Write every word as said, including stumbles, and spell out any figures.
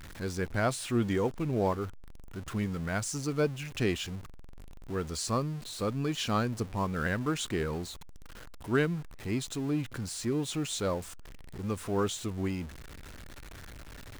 as they passed through the open water between the masses of vegetation, where the sun suddenly shines upon their amber scales, Grim hastily conceals herself in the forest of weed.